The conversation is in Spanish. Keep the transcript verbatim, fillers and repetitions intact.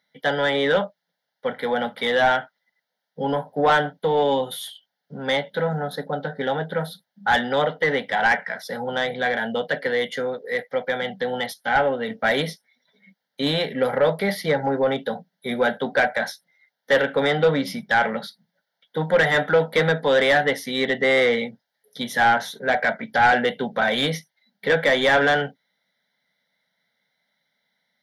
Ahorita no he ido porque, bueno, queda unos cuantos metros, no sé cuántos kilómetros, al norte de Caracas. Es una isla grandota que de hecho es propiamente un estado del país. Y Los Roques sí es muy bonito, igual Tucacas. Te recomiendo visitarlos. Tú, por ejemplo, ¿qué me podrías decir de quizás la capital de tu país? Creo que ahí hablan